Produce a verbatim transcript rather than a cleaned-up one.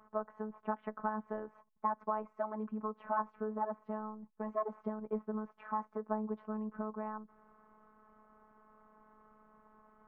books and structure classes. That's why so many people trust Rosetta Stone. Rosetta Stone is the most trusted language learning program.